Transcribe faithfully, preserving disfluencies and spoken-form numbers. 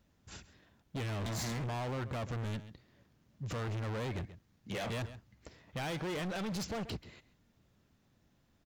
you know, mm-hmm. smaller government version of Reagan. Yep. Yeah. Yeah, I agree. And I mean, just like,